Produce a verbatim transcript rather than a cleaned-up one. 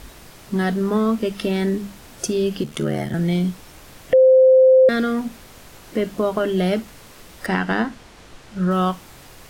ng'at mo keken tye ki twerone. Ano pe poko leb, kaka, rok,